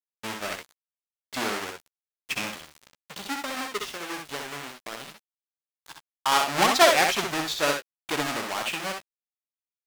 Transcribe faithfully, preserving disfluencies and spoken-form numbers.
like deal with changes. Did you find that the show was genuinely funny? Uh, once I actually did start getting into watching it,